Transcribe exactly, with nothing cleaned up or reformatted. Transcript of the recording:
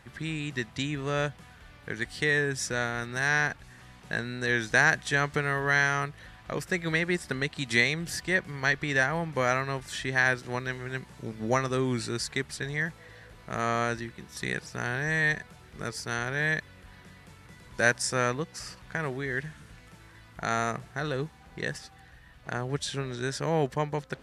P, the diva. There's a kiss on that. And there's that jumping around. I was thinking maybe it's the Mickie James skip. Might be that one, but I don't know if she has one of them, one of those uh, skips in here. Uh, as you can see, it's not it. That's not it. That's uh, looks kind of weird. Uh, hello. Yes. Uh, which one is this? Oh, pump up the